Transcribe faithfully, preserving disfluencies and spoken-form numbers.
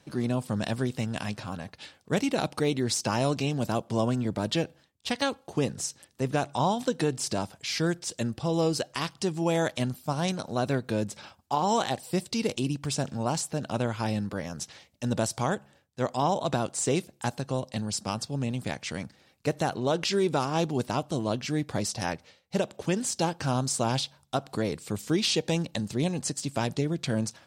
Pellegrino from Everything Iconic. Ready to upgrade your style game without blowing your budget? Check out Quince. They've got all the good stuff, shirts and polos, activewear, and fine leather goods, all at fifty to eighty percent less than other high-end brands. And the best part? They're all about safe, ethical, and responsible manufacturing. Get that luxury vibe without the luxury price tag. Hit up quince.com slash upgrade for free shipping and three sixty-five day returns